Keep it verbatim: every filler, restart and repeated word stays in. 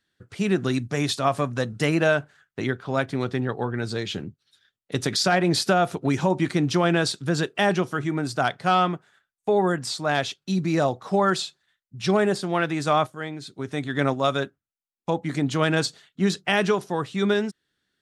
repeatedly based off of the data that you're collecting within your organization. It's exciting stuff. We hope you can join us. Visit agileforhumans.com forward slash EBL course. Join us in one of these offerings. We think you're going to love it. Hope you can join us. Use Agile for Humans